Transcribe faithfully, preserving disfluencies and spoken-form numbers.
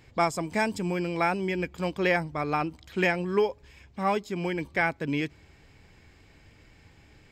bàสำคัญจมูกหนึ่งล้านมีในขนมเคลียงbàล้านเคลียงลวกเผาจมูกหนึ่งกาตเนีย